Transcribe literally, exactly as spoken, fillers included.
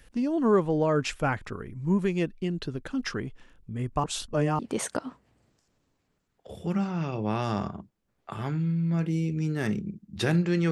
The owner of a large factory moving it into the country may boss by いいですか？ホラーはあんまり見ない。ジャンルに